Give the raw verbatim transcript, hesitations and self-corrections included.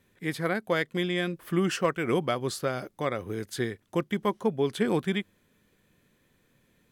এছাড়া কয়েক million flu শটেরও ব্যবস্থা করা হয়েছে কর্তৃপক্ষ বলছে অতিরিক্ত